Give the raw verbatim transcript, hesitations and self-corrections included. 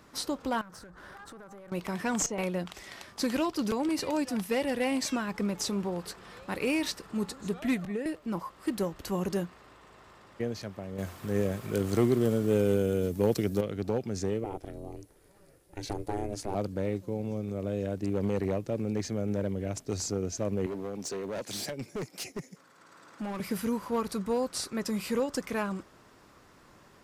stopplaatsen, zodat hij ermee kan gaan zeilen. Zijn grote droom is ooit een verre reis maken met zijn boot. Maar eerst moet de Plus Bleu nog gedoopt worden. Geen champagne. Nee, de, vroeger werden de boten gedoopt met zeewater gewoon. En champagne is later bijgekomen. Allee, ja, die wat meer geld hadden en niks met een arme gast. Dus uh, dat zal mee gewoon zeewater zijn. Morgen vroeg wordt de boot met een grote kraan